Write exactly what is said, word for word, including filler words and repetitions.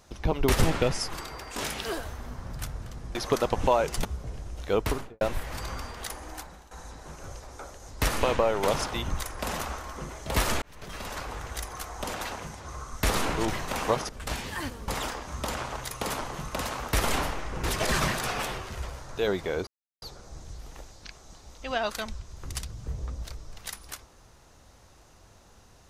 come to attack us. He's putting up a fight. Gotta put him down. Bye bye, Rusty. Ooh, Rusty. There he goes. You're welcome.